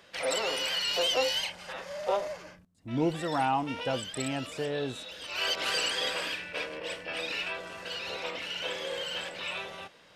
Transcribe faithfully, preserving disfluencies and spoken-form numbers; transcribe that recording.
Moves around, does dances.